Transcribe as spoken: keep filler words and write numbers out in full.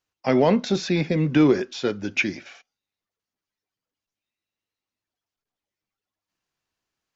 "I want to see him do it," said the chief.